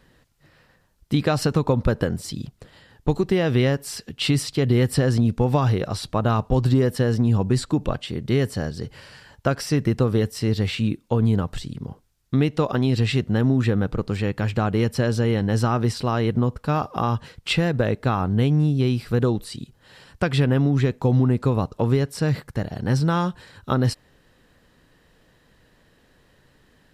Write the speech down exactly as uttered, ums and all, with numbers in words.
Týká se to kompetencí. Pokud je věc čistě diecézní povahy a spadá pod diecézního biskupa či diecézi, tak si tyto věci řeší oni napřímo. My to ani řešit nemůžeme, protože každá diecéze je nezávislá jednotka a ČBK není jejich vedoucí, takže nemůže komunikovat o věcech, které nezná a nes...